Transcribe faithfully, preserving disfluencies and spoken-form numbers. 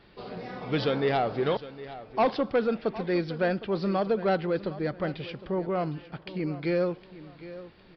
vision they have, you know. Also present for today's event was another graduate of the apprenticeship program, Akeem Gill.